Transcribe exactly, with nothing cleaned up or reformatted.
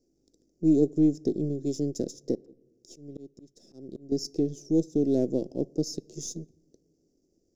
We agree with the immigration judge that cumulative harm in this case rose to the level of persecution.